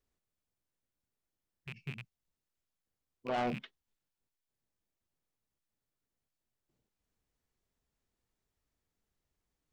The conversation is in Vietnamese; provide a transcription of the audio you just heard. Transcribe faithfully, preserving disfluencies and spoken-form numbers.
Vâng.